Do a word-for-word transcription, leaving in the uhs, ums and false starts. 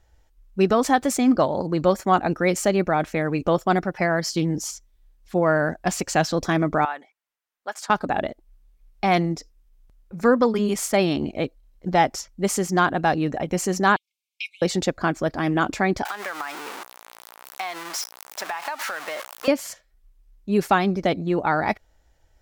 we both have the same goal. We both want a great study abroad fair. We both want to prepare our students for a successful time abroad. Let's talk about it. And verbally saying it, that this is not about you. This is not a relationship conflict. I'm not trying to undermine you. And to back up for a bit, if you find that you are